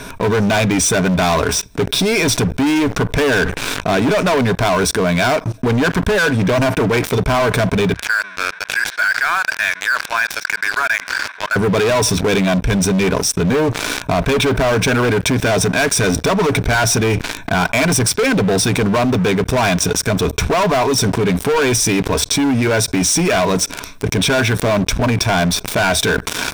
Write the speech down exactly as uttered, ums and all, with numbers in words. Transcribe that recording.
over ninety-seven dollars. The key is to be prepared. Uh, you don't know when your power is going out. When you're prepared, you don't have to wait for the power company to turn the, the juice back on, and your appliances can be running while everybody else is waiting on pins and needles. The new uh, Patriot Power Generator two thousand X has double the capacity uh, and is expandable so you can run the big appliances. Comes with twelve outlets, including four A C plus two U S B C outlets that can charge your phone twenty times faster.